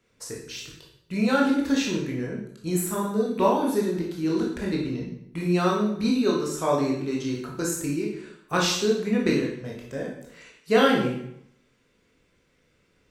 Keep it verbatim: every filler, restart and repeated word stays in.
bahsetmiştik. Dünya Gemi Taşıma Günü, insanlığın doğa üzerindeki yıllık talebinin dünyanın bir yılda sağlayabileceği kapasiteyi aştığı günü belirtmekte. Yani